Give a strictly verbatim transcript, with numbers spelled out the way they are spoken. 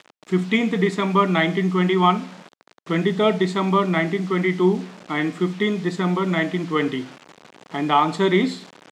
fifteenth December nineteen twenty-one, twenty-third December nineteen twenty-two and fifteenth December nineteen twenty. And the answer is